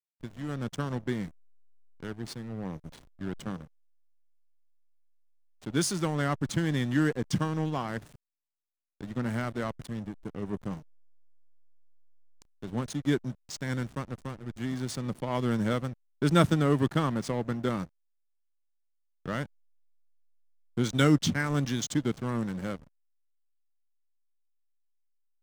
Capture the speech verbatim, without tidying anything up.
Because you're an eternal being. Every single one of us. You're eternal. So this is the only opportunity in your eternal life that you're going to have the opportunity to, to overcome. Because once you get and stand in front and front with Jesus and the Father in heaven, there's nothing to overcome. It's all been done. Right? There's no challenges to the throne in heaven.